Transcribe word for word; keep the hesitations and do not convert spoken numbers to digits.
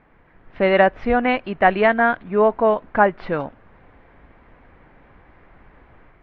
Federazione Italiana Giuoco Calcio